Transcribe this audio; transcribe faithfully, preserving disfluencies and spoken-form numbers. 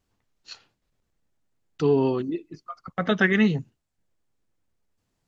तो ये इस बात का पता था कि नहीं?